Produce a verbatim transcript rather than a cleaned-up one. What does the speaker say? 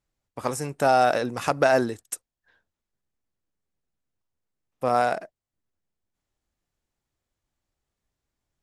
فخلاص انت المحبة قلت. ف